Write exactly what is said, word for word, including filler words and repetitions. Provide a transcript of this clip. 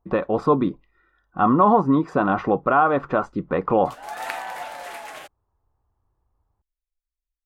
tie osoby. A mnoho z nich sa našlo práve v časti peklo.